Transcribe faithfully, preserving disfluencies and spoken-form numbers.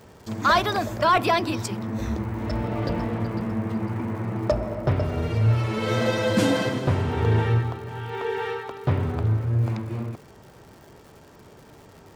Ayrılın, gardiyan gelecek.